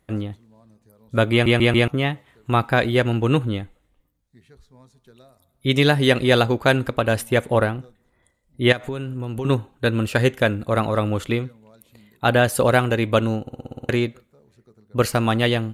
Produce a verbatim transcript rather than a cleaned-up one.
bagi yang yang maka ia membunuhnya. Inilah yang ia lakukan kepada setiap orang. Ia pun membunuh dan mensyahidkan orang-orang Muslim. Ada seorang dari Banu Rid bersamanya yang